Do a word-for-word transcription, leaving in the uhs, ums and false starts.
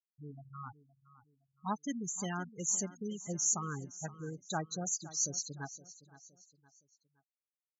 Often the sound is simply a sign of your digestive system.